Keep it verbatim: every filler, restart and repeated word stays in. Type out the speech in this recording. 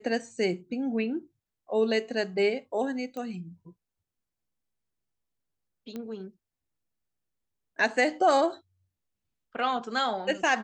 Letra C, pinguim, ou letra D, ornitorrinco? Pinguim. Acertou. Pronto, não. Você sabe